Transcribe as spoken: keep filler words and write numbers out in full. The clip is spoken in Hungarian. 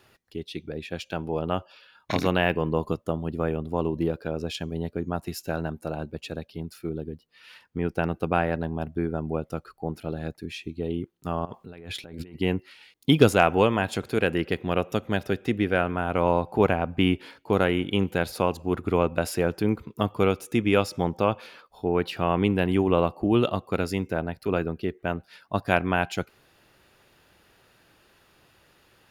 kétségbe is estem volna. Azon elgondolkodtam, hogy vajon valódiak-e az események, hogy Matthijs Tel nem talált be csereként, főleg, hogy miután ott a Bayernnek már bőven voltak kontra lehetőségei a legesleg végén. Igazából már csak töredékek maradtak, mert hogy Tibivel már a korábbi, korai Inter Salzburgról beszéltünk, akkor ott Tibi azt mondta, hogy ha minden jól alakul, akkor az Internek tulajdonképpen akár már csak